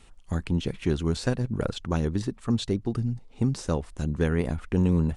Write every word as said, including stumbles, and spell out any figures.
Our conjectures were set at rest by a visit from Stapleton himself that very afternoon.